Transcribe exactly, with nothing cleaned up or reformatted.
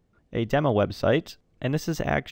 a demo website, and this is actually